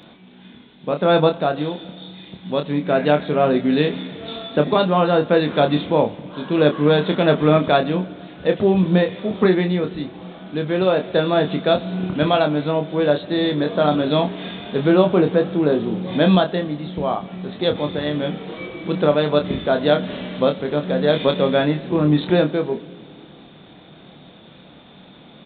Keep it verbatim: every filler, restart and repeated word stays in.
Votre travail, votre cardio, votre vie cardiaque sera régulée. C'est pourquoi nous devons faire du cardio-sport, surtout les problèmes, ceux qui ont des problèmes cardio. Et pour, mais pour prévenir aussi, le vélo est tellement efficace, même à la maison, vous pouvez l'acheter, mettre ça à la maison. Le vélo, on peut le faire tous les jours, même matin, midi, soir. C'est ce qui est conseillé même pour travailler votre vie cardiaque, votre fréquence cardiaque, votre organisme, pour muscler un peu vos